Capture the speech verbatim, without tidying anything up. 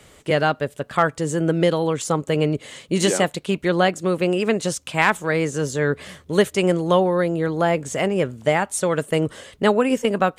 get up if the cart is in the middle or something, and you just yeah. have to keep your legs moving, even just calf raises or lifting and lowering your legs, any of that sort of thing. Now, what do you think about